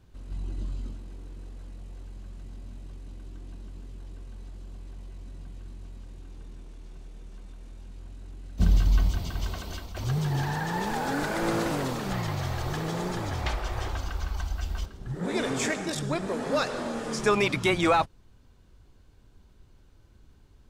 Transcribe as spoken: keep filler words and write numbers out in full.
We're gonna trick this whip or what? Still need to get you out.